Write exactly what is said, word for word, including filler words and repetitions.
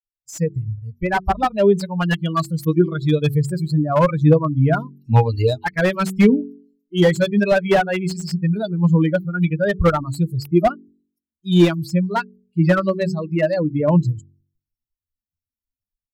setembre. Per a parlar-ne avui ens acompanya aquí al nostre estudi el regidor de festes, Vicent Lleó. Regidor, bon dia. Molt bon dia. Acabem estiu i això de tindre la diada a inicis de setembre també ens obliga a fer una miqueta de programació festiva i em sembla que ja no només el dia deu i dia onze,